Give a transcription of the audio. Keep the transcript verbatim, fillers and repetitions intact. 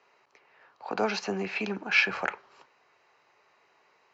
художественный фильм шифр